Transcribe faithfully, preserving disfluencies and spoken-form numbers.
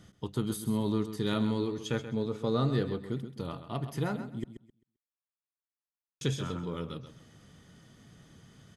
Otobüs mü olur, tren mi olur, uçak mı olur falan diye bakıyorduk da. Abi tren şaşırdım bu arada.